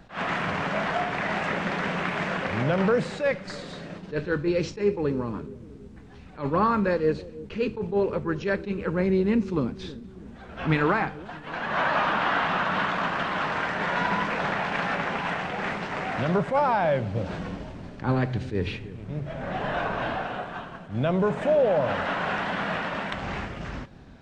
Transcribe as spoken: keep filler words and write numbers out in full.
Number six. That there be a stable Iran. Iran that is capable of rejecting Iranian influence. I mean, Iraq. Number five. I like to fish. Number four.